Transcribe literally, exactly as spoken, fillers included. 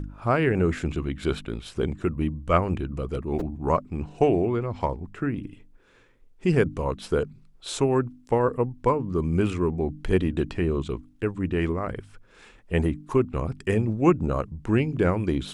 higher notions of existence than could be bounded by that old rotten hole in a hollow tree. He had thoughts that soared far above the miserable petty details of everyday life, and he could not and would not bring down these